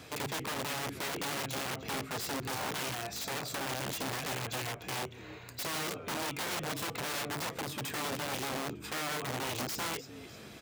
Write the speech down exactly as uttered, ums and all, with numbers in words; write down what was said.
If people are going for energy L P for simple E S, so that's why I mentioned that energy L P. So in the guide we'll talk about the difference between version four and version six.